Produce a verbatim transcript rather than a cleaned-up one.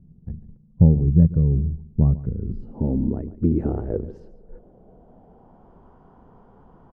Always echo lockers home like beehives.